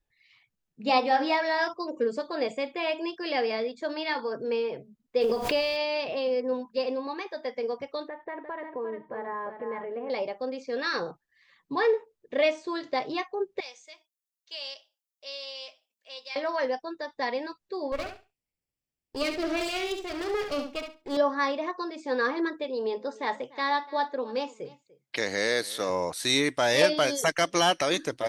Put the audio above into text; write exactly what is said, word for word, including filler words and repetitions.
Ya yo había hablado con- incluso con ese técnico y le había dicho, mira, vo- me tengo que, en un, en un momento te tengo que contactar para, con- para que me arregles el aire acondicionado. Bueno, resulta y acontece que eh, ella lo vuelve a contactar en octubre y entonces él le dice, no, no, es que los aires acondicionados, el mantenimiento se hace cada cuatro meses. ¿Qué es eso? Sí, para él, para él El, saca plata, ¿viste?